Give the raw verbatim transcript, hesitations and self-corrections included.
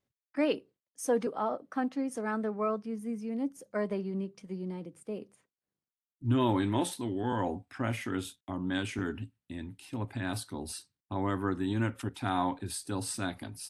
Great. So do all countries around the world use these units, or are they unique to the United States? No, in most of the world, pressures are measured in kilopascals. However, the unit for tau is still seconds.